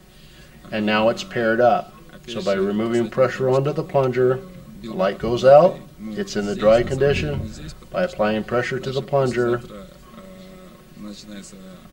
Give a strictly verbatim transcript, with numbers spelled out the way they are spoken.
and now it's paired up. So by removing pressure onto the plunger, the light goes out, it's in the dry condition. By applying pressure to the plunger,